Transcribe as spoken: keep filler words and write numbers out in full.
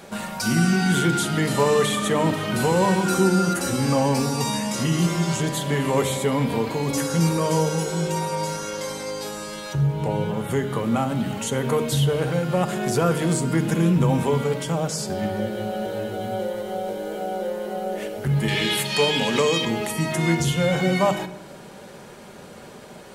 I życzliwością wokół tchną, i życzliwością wokół tchną. Po wykonaniu czego trzeba, zawiózłby tryndą w owe czasy. Gdy w pomologu kwitły drzewa,